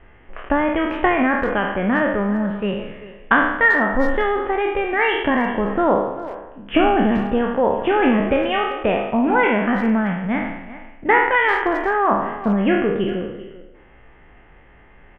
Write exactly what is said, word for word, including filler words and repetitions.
伝えておきたいなとかってなると思うし、明日が保証されてないからこそ今日やっておこう、今日やってみようって思えるはずなんよね。だからこそそのよく聞く